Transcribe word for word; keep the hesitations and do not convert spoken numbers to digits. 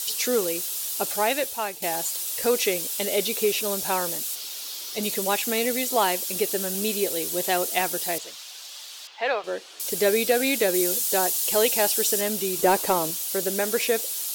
Truly, a private podcast, coaching, and educational empowerment. And you can watch my interviews live and get them immediately without advertising. Head over to w w w dot kelly casperson m d dot com for the membership